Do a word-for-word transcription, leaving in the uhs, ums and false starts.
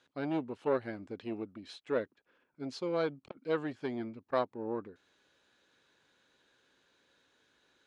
I knew beforehand that he would be strict, and so I'd put everything into proper order.